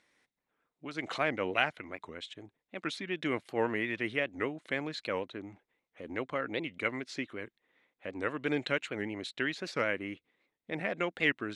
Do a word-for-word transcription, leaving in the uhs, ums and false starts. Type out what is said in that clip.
was inclined to laugh at my question and proceeded to inform me that he had no family skeleton, had no part in any government secret, had never been in touch with any mysterious society, and had no papers